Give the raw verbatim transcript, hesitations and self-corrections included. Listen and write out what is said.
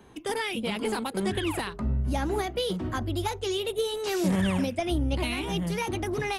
විතරයි. එයාගේ සපත්තු දෙක නිසා. යමු හැපි. අපි ටිකක් එළියට ගිහින් යමු. මෙතන ඉන්න කෙනා එච්චර ඇකට ගුණ නැහැ.